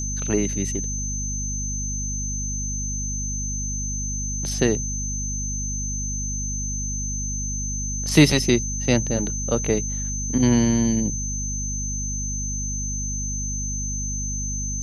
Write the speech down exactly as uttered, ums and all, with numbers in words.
Re difícil. Sí, sí, sí, sí, sí, entiendo. Ok. Mm,